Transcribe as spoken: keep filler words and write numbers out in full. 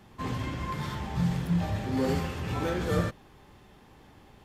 Good morning. Good morning, sir.